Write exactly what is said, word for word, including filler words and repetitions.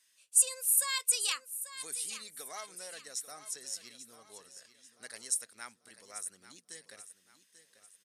Сенсация! В эфире главная радиостанция звериного города. Наконец-то к нам прибыла знаменитая картина.